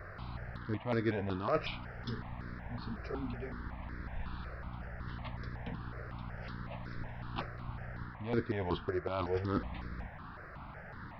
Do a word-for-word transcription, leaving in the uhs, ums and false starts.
We try to get it in the notch. And some trim to do. The other cable was pretty bad, wasn't it?